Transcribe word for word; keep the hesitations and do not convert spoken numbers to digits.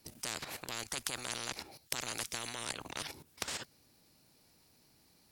että vaan tekemällä parannetaan maailmaa.